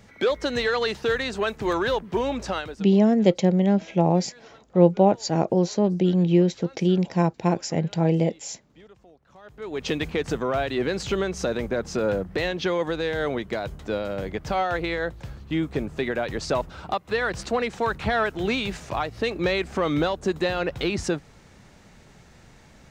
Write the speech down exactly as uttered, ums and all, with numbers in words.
Built in the early thirties, went through a real boom time. As Beyond the terminal floors, robots are also being used to clean car parks and toilets. Beautiful carpet, which indicates a variety of instruments. I think that's a banjo over there, and we got a guitar here. You can figure it out yourself. Up there, it's twenty-four karat leaf, I think made from melted down Ace of